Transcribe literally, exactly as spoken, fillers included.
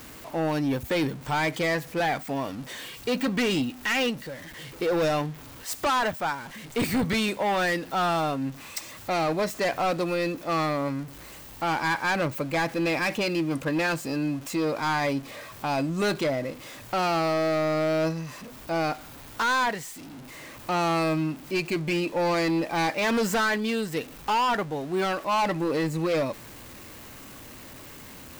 on your favorite podcast platform. It could be Anchor, it, well, Spotify. It could be on, um, uh, what's that other one? Um, uh, I, I don't forgot the name. I can't even pronounce it until I uh, look at it. Uh, uh, Odyssey. Um, it could be on uh, Amazon Music, Audible. We're on Audible as well.